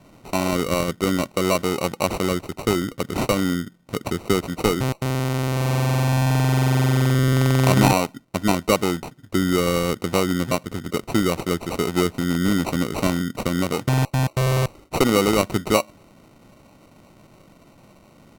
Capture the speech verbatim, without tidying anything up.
are uh, doing up the ladder of Oscillator two at the stone at the thirty-two. I've not, I've not gathered the, uh, the volume of that because we've got two oscillators that are working in unison at the same, same level. Similarly, I could drop